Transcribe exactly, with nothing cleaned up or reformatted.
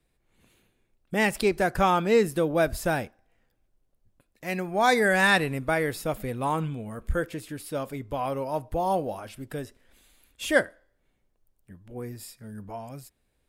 manscaped dot com is the website. And while you're at it and buy yourself a lawnmower, purchase yourself a bottle of ball wash because, sure, your boys or your balls